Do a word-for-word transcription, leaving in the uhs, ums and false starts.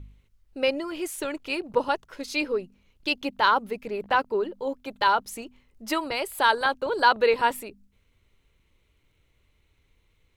ਮੈਨੂੰ ਇਹ ਸੁਣ ਕੇ ਬਹੁਤ ਖੁਸ਼ੀ ਹੋਈ ਕੀ ਕਿਤਾਬ ਵਿਕਰੇਤਾ ਕੋਲ ਉਹ ਕਿਤਾਬ ਸੀ ਜੋ ਮੈਂ ਸਾਲਾਂ ਤੋਂ ਲੱਭ ਰਿਹਾ ਸੀ।